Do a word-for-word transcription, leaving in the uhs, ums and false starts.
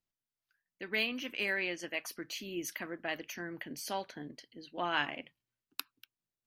The range of areas of expertise covered by the term consultant is wide.